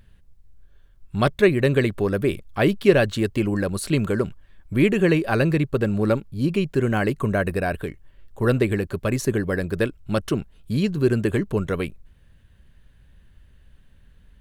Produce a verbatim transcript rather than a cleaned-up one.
மற்ற இடங்களைப் போலவே, ஐக்கிய இராச்சியத்தில் உள்ள முஸ்லிம்களும் வீடுகளை அலங்கரிப்பதன் மூலம் ஈகைத் திருநாளைக் கொண்டாடுகிறார்கள், குழந்தைகளுக்கு பரிசுகள் வழங்குதல் மற்றும் ஈத் விருந்துகள் போன்றவை.